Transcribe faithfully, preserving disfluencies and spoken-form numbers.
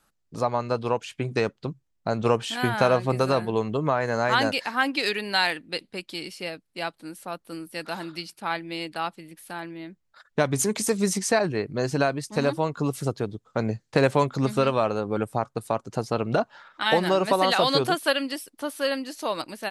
Zamanda dropshipping de yaptım. Hani dropshipping Ha, tarafında da güzel. bulundum. Aynen aynen. Hangi hangi ürünler be- peki şey yaptınız, sattınız ya da hani dijital mi, daha fiziksel mi? Ya bizimkisi fizikseldi. Mesela biz Hı hı. telefon kılıfı satıyorduk. Hani telefon Hı kılıfları hı. vardı böyle farklı farklı tasarımda. Aynen. Onları falan Mesela onun satıyorduk. tasarımcısı tasarımcısı olmak. Mesela